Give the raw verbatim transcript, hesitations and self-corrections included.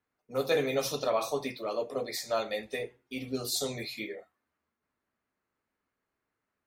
No terminó su trabajo titulado provisionalmente "It Will Soon Be Here".